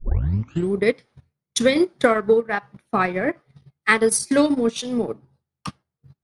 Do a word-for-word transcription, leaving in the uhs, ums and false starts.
included twin turbo rapid fire and a slow motion mode.